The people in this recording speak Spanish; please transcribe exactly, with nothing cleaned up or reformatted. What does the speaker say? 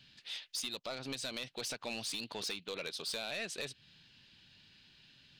Si lo pagas mes a mes cuesta como cinco o seis dólares, o sea, es, es